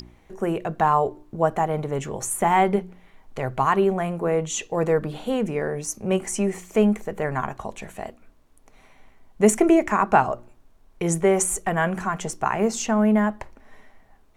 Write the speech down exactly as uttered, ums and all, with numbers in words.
about what that individual said, their body language, or their behaviors makes you think that they're not a culture fit. This can be a cop-out. Is this an unconscious bias showing up?